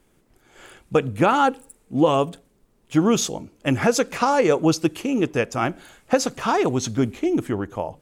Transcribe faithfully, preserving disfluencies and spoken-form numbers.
But God loved Jerusalem, and Hezekiah was the king at that time. Hezekiah was a good king, if you'll recall.